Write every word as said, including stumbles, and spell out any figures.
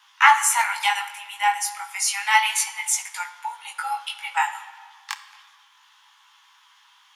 Ha desarrollado actividades profesionales en el sector público y privado.